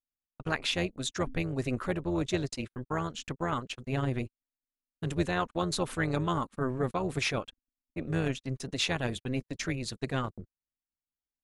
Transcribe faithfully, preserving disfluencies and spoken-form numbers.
A black shape was dropping with incredible agility from branch to branch of the ivy, and without once offering a mark for a revolver shot, it merged into the shadows beneath the trees of the garden.